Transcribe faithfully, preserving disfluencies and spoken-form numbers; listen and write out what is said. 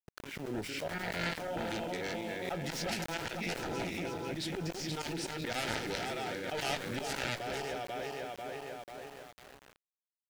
अब जिसका जिसको जिस नाम से याद आ रहा है, अब आप